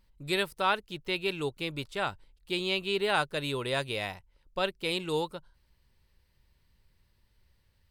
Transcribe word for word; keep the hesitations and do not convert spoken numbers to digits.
गिरफ्तार कीते गे लोकें बिच्चा केइयें गी रिहाऽ करी ओड़ेआ गेआ ऐ, पर केईं लोक